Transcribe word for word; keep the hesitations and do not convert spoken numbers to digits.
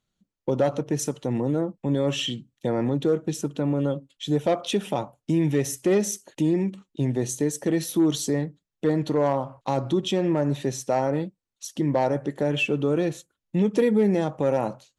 o dată pe săptămână, uneori și de mai multe ori pe săptămână. Și de fapt ce fac? Investesc timp, investesc resurse pentru a aduce în manifestare schimbarea pe care și-o doresc. Nu trebuie neapărat